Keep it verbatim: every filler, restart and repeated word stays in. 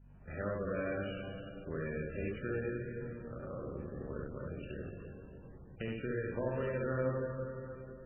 Harold Ramesh with Hatred. Uh, where's my Hatred? Hatred, Vulnerable.